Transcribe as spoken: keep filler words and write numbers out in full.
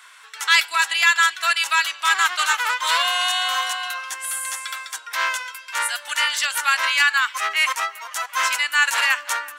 Hai cu Adrian Antoni Vali Banato la frumos. Să punem jos pe Adriana. Eh, cine n-ar vrea?